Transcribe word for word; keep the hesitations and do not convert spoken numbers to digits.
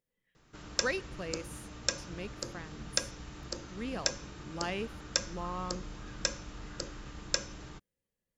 Great place to make friends. Real, lifelong